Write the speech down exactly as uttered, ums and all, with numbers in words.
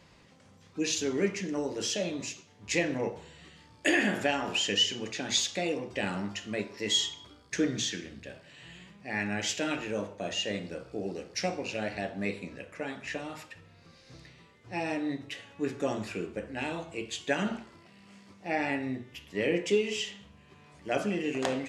was the original, the same general valve system, which I scaled down to make this twin cylinder. And I started off by saying that all the troubles I had making the crankshaft, and we've gone through, but now it's done, and there it is, lovely little engine.